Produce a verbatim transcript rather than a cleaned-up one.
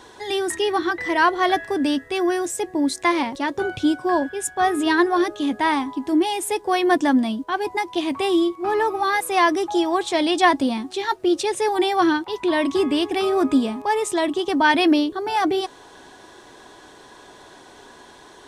ली उसकी वहाँ खराब हालत को देखते हुए उससे पूछता है, क्या तुम ठीक हो? इस पर जियान वहाँ कहता है कि तुम्हें इससे कोई मतलब नहीं। अब इतना कहते ही वो लोग वहाँ से आगे की ओर चले जाते हैं, जहाँ पीछे से उन्हें वहाँ एक लड़की देख रही होती है, पर इस लड़की के बारे में हमें अभी